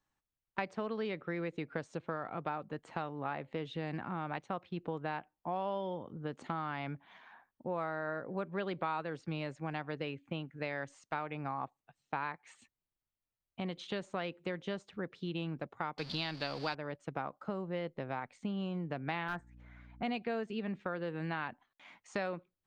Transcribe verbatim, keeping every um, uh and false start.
I totally agree with you, Christopher, about the tele vision. Um, I tell people that all the time, or what really bothers me is whenever they think they're spouting off facts. And it's just like they're just repeating the propaganda, whether it's about COVID, the vaccine, the mask, and it goes even further than that. So